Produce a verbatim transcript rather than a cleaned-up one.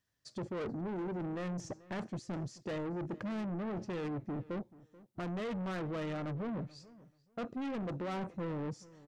to Fort Meade, and then, after some stay with the kind military people, I made my way on a horse. Up here in the Black Hills,